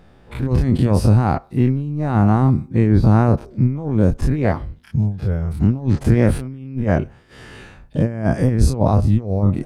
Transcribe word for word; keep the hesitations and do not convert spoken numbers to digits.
Då tänker jag så här. I min hjärna är det så här att noll tre. Okay. noll tre för min del. Eh, är det så att jag